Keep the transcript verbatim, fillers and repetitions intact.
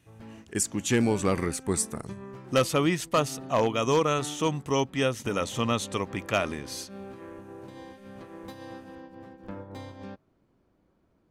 Escuchemos la respuesta. Las avispas ahogadoras son propias de las zonas tropicales.